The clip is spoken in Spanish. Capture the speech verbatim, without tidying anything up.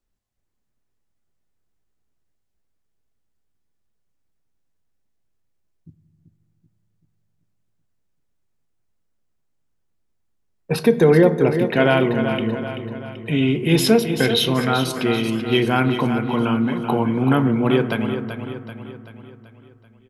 Es que te voy a platicar algo, Mario. Eh, esas personas que llegan como con la, me- con una memoria tan